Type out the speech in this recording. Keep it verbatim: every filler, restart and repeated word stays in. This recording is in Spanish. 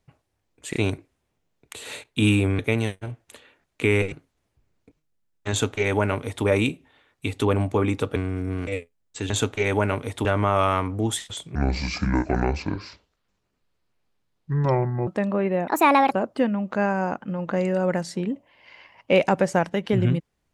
Sí, y pequeño, que pienso que, bueno, estuve ahí y estuve en un pueblito, pe- eh, pienso que, bueno, estuve, se llamaba Bucios. No sé si lo conoces. No, no tengo idea. O sea, la verdad, yo nunca, nunca he ido a Brasil, eh, a pesar de que el Ujú. límite